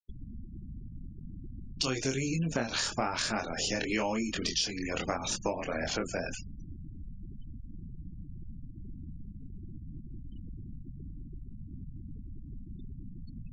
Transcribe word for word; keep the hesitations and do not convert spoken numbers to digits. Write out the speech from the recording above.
Doedd yr un ferch fach arall erioed wedi treulio'r fath bore rhyfedd.